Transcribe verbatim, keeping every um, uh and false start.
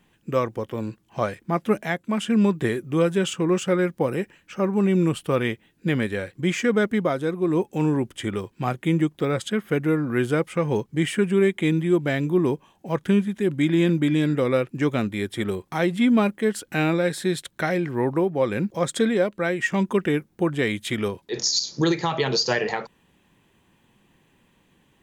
দরপতন হয়। মাত্র এক মাসের মধ্যে দু হাজার ষোলো সালের পরে সর্বনিম্ন স্তরে নেমে যায়। বিশ্বব্যাপী বাজারগুলো অনুরূপ ছিল। মার্কিন যুক্তরাষ্ট্রের ফেডারেল রিজার্ভ সহ বিশ্বজুড়ে কেন্দ্রীয় ব্যাংকগুলো অর্থনীতিতে বিলিয়ন বিলিয়ন ডলার যোগান দিয়েছিল। আইজি মার্কেটস অ্যানালাইসিস্ট কাইল রোডো বলেন, অস্ট্রেলিয়া প্রায় সংকটের পর্যায়ে ছিল।